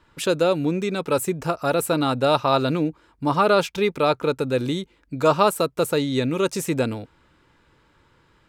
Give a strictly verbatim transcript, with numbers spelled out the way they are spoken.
ವಂಶದ ಮುಂದಿನ ಪ್ರಸಿದ್ಧ ಅರಸನಾದ ಹಾಲನು ಮಹಾರಾಷ್ಟ್ರೀ ಪ್ರಾಕೃತದಲ್ಲಿ ಗಹಾಸತ್ತಸಯಿಯನ್ನು ರಚಿಸಿದನು.